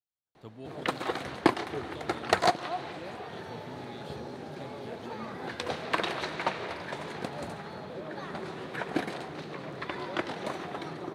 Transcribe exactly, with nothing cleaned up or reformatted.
To było